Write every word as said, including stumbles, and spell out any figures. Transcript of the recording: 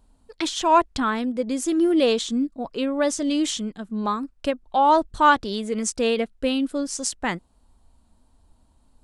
In a short time, the dissimulation or irresolution of Monk kept all parties in a state of painful suspense.